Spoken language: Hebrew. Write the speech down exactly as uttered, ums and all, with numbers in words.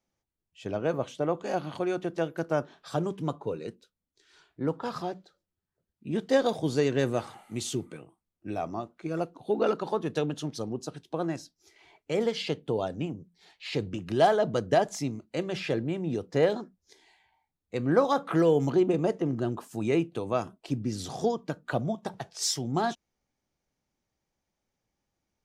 של הרווח שאתה לוקח יכול להיות יותר קטן. חנות מכולת לוקחת יותר אחוזי רווח מסופר. למה? כי חוג הלקוחות יותר מצומצם, הוא צריך להתפרנס. אלה שטוענים שבגלל הבד"צים הם משלמים יותר, הם לא רק לא אומרים באמת, הם גם כפויי טובה, כי בזכות הכמות העצומה